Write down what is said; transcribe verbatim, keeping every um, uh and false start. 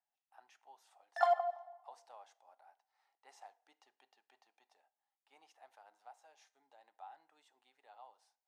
anspruchsvollste Ausdauersportart. Deshalb bitte, bitte, bitte, bitte, geh nicht einfach ins Wasser, schwimm deine Bahn durch und geh wieder raus.